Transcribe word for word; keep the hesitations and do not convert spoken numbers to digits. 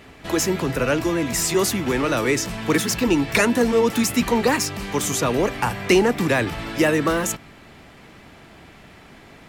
Es encontrar algo delicioso y bueno a la vez. Por eso es que me encanta el nuevo Twisty con gas, por su sabor a té natural. Y además...